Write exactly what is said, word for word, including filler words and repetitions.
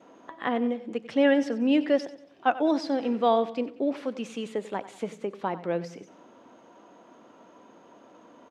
and the clearance of mucus are also involved in awful diseases like cystic fibrosis.